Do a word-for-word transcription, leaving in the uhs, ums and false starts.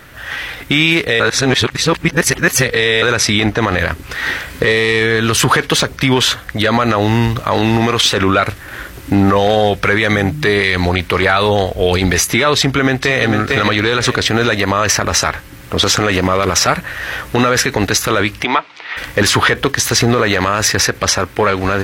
Y eh, se nos dice eh, de la siguiente manera. Eh, los sujetos activos llaman a un, a un número celular no previamente monitoreado o investigado, simplemente en, en la mayoría de las ocasiones la llamada es al azar. Nos hacen la llamada al azar. Una vez que contesta la víctima, el sujeto que está haciendo la llamada se hace pasar por alguna